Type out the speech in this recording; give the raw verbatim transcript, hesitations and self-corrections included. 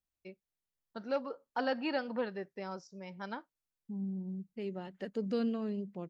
मतलब अलग ही रंग भर देते हैं उसमें, है ना। हम्म, सही बात है, तो दोनों इम्पोर्टेंट